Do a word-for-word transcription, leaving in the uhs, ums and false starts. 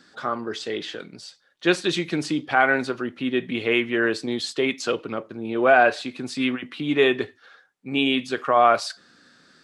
conversations. Just as you can see patterns of repeated behavior as new states open up in the U S, you can see repeated needs across